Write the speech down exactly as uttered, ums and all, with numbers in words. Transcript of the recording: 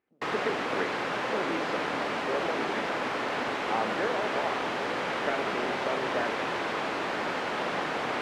It's a big three. It's going to be something. They're all winning. Um, they're all wrong. Trying to do something that